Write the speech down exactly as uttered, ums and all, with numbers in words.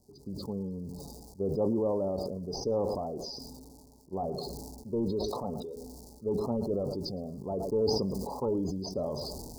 between the W L F and the Seraphites, like, they just crank it. They crank it up to ten. Like, there's some crazy stuff